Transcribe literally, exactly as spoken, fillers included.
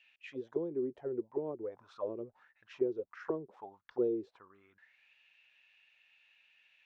She's going to return to Broadway this autumn, and she has a trunk full of plays to read.